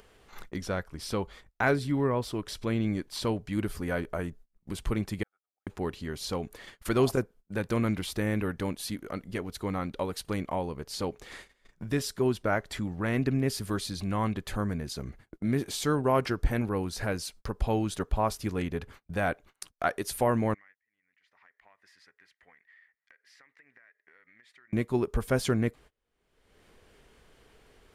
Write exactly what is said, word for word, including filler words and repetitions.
Exactly. So as you were also explaining it so beautifully, I, I was putting together a whiteboard here. So for those that, that don't understand or don't see get what's going on, I'll explain all of it. So this goes back to randomness versus non-determinism. Sir Roger Penrose has proposed or postulated that uh, it's far more, in my opinion, than just a hypothesis at this point. Uh, something that uh, Mister Nicola, Professor Nick.